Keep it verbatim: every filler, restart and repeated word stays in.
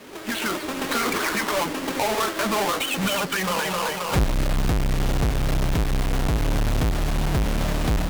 You shoot, two, you go, over and over, nothing, nothing, nothing.